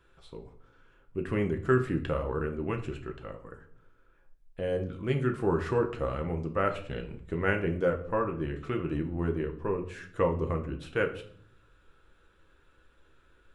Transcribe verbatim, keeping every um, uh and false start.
so between the Curfew Tower and the Winchester Tower, and lingered for a short time on the bastion, commanding that part of the acclivity where the approach called the Hundred Steps.